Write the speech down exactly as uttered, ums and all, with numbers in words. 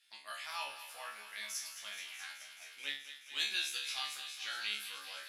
or how far in advance does planning happen? Like when when does the conference journey for like